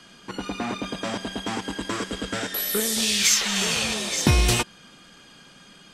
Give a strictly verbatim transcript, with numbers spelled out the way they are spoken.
Release me.